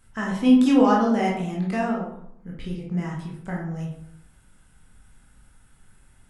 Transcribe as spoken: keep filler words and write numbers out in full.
I think you ought to let Anne go, repeated Matthew firmly.